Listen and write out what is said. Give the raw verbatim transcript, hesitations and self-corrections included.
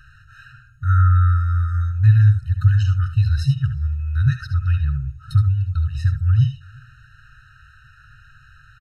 Euh, l'élève du collège de Marquise aussi, en annexe, maintenant il est en seconde au lycée Branly.